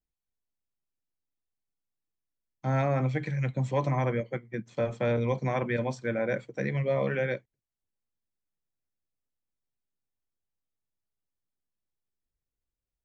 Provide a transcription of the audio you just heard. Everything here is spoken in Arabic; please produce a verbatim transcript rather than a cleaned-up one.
اه انا فاكر احنا كان في وطن عربي او حاجه كده، ف- فالوطن العربي يا مصر يا العراق، فتقريبا بقى اقول العراق.